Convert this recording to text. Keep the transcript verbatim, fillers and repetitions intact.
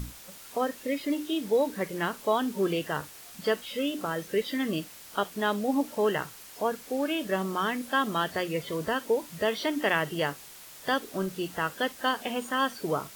और कृष्ण की वो घटना कौन भूलेगा जब श्री बालकृष्ण ने अपना मुंह खोला और पूरे ब्रह्मांड का माता यशोदा को दर्शन करा दिया, तब उनकी ताकत का एहसास हुआ।